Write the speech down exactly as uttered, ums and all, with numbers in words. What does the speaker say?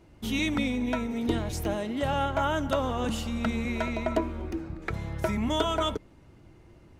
Χειμήνει μια σταλιά αντοχή θυμώνω